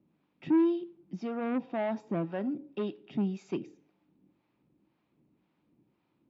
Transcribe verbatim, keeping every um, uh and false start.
three zero four seven eight three six.